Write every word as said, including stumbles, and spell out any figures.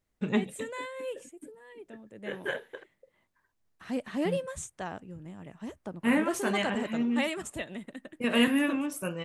切ない切ないと思って。でもは流行りましたよね、あれ流行ったのかな。流行りましたね。流行りましたよね。いや、流行りましたね。